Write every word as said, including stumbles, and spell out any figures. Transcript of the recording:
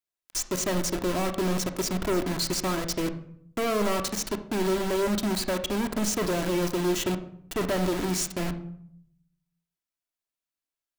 the sensible arguments of this important society. Her own artistic feeling may induce her to reconsider her resolution to abandon Easton.